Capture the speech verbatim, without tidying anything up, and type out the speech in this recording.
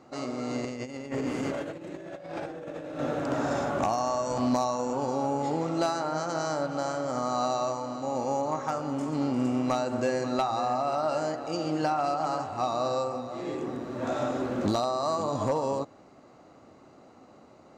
मौलाना मुहम्मद ला इलाहा इल्लल्लाह।